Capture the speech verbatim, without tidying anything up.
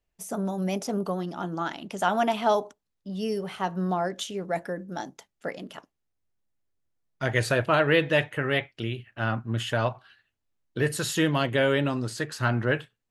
some momentum going online, because I want to help you have March your record month for income. Okay, so if I read that correctly, um, Michelle, let's assume I go in on the six hundred